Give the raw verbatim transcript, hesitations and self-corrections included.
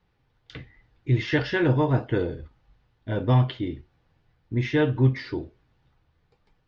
Ils cherchaient leur orateur, un banquier, Michel Goudchaux.